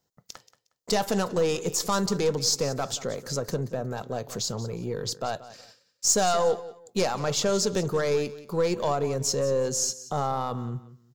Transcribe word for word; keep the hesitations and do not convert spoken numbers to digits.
definitely, it's fun to be able to stand up straight because I couldn't bend that leg for so many years. But so, yeah, my shows have been great, great audiences. Um,